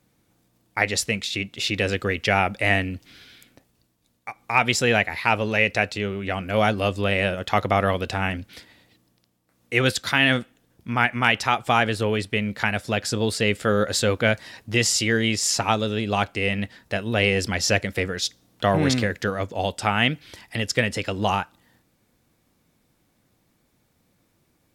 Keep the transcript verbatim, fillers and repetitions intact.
I just think she she does a great job. And obviously, like, I have a Leia tattoo. Y'all know I love Leia. I talk about her all the time. It was kind of my my top five has always been kind of flexible, save for Ahsoka. This series solidly locked in that Leia is my second favorite Star Wars mm. character of all time, and it's going to take a lot.